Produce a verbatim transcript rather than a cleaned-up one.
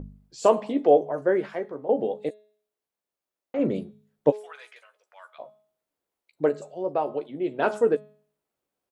some people are very hypermobile in timing before they get under the barbell. But it's all about what you need. And that's where the